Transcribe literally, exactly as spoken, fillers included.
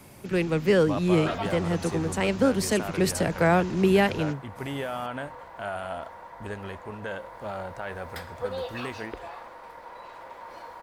blev involveret i, i den her dokumentar. Jeg ved, du selv fik lyst til at gøre mere end... விதங்களை கொண்ட தாய் தகப்பனுக்கு பிறந்த பிள்ளைகள்